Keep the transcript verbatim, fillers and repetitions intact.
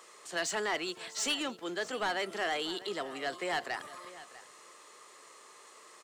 l'escenari sigui un punt de trobada entre l'ahir i l'avui del teatre.